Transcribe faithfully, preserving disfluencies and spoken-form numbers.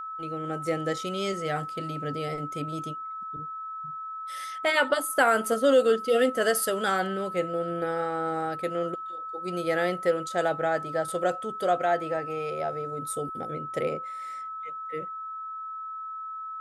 con un'azienda cinese, anche lì praticamente i meeting. È abbastanza, solo che ultimamente adesso è un anno che non, eh, che non lo tocco, quindi chiaramente non c'è la pratica, soprattutto la pratica che avevo, insomma, mentre... mentre-